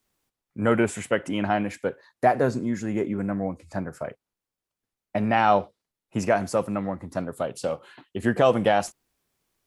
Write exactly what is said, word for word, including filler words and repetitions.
no disrespect to Ian Heinisch, but that doesn't usually get you a number one contender fight. And now he's got himself a number one contender fight. So if you're Kelvin Gastelum,